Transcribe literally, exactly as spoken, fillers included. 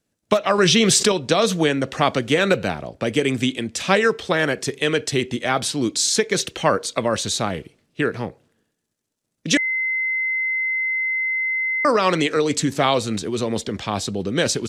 But our regime still does win the propaganda battle by getting the entire planet to imitate the absolute sickest parts of our society here at home. Did you around in the early two thousands, it was almost impossible to miss. It was